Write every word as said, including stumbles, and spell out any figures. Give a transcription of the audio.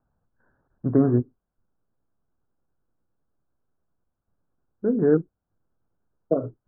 Entendi. Beleza. Tá.